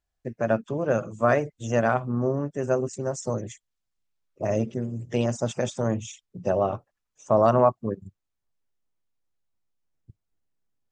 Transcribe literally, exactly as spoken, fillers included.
temperatura vai gerar muitas alucinações. É aí que tem essas questões dela falar uma coisa.